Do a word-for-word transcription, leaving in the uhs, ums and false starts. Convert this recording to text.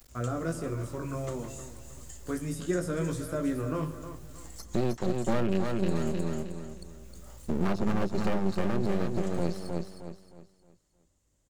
palabras y a lo mejor no, pues ni siquiera sabemos si está bien o no. Sí, tal cual, igual, igual, más o menos estamos hablando de pues